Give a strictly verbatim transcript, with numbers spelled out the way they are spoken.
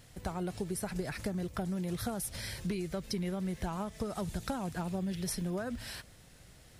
يتعلق بسحب أحكام القانون الخاص بضبط نظام التعاقد أو تقاعد أعضاء مجلس النواب